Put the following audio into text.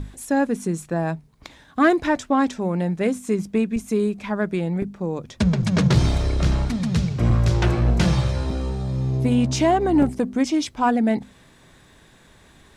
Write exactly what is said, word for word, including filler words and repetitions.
services there. I'm Pat Whitehorn and this is B B C Caribbean Report. The chairman of the British Parliament